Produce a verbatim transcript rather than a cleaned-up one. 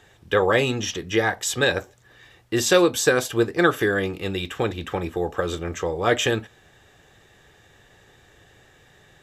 deranged Jack Smith, is so obsessed with interfering in the twenty twenty-four presidential election